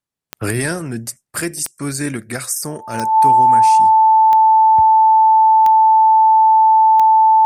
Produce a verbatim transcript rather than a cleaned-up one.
Rien ne prédisposait le garçon à la tauromachie.